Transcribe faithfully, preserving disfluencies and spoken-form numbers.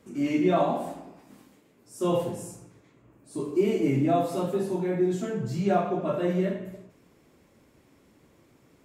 area of surface. So A area of surface हो गया dear student, G आपको पता ही है